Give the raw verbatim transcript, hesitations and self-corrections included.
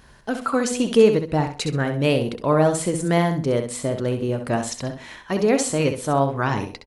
"Of course he gave it back to my maid, or else his man did," said Lady Augusta. "I dare say it's all right."